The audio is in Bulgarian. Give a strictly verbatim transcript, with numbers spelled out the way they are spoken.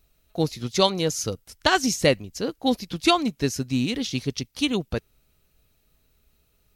Конституционния съд. Тази седмица конституционните съдии решиха, че Кирил Петков